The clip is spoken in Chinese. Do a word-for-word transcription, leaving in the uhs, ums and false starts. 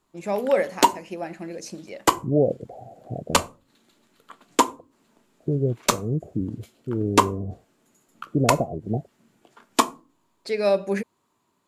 你需要握着它才可以完成这个清洁。握着它，好的。这个整体是鸡毛掸子吗？这个不是